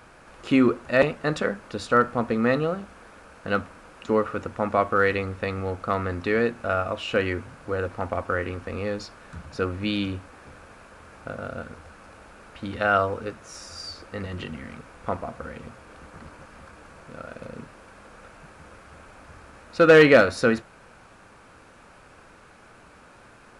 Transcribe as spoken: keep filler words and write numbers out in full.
Q A, enter, to start pumping manually, and a dwarf with the pump operating thing will come and do it. Uh, I'll show you where the pump operating thing is. So V uh, P L, it's in engineering, pump operating. Uh, so there you go. So he's